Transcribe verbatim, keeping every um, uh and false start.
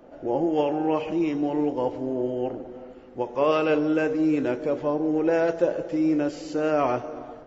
وهو الرحيم الغفور. وقال الذين كفروا لا تأتينا الساعة